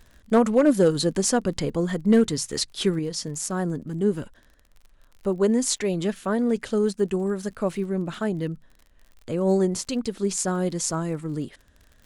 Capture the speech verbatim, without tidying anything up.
Not one of those at the supper table had noticed this curious and silent maneuver. But when the stranger finally closed the door of the coffee room behind him, they all instinctively sighed a sigh of relief.